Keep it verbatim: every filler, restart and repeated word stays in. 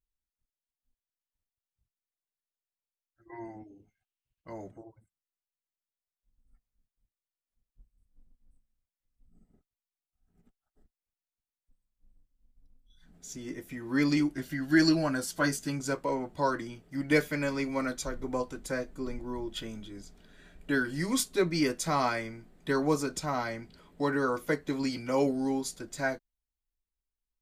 Oh, oh boy. See, if you really if you really want to spice things up of a party, you definitely want to talk about the tackling rule changes. There used to be a time, there was a time where there are effectively no rules to tackle